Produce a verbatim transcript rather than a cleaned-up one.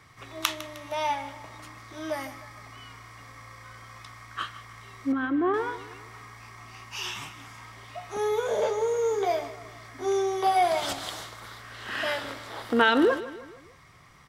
Mama? Mom?